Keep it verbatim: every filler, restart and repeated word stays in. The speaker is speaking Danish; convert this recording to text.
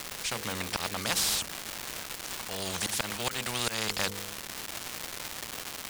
sammen med min partner Mads. Og vi fandt hurtigt ud af, at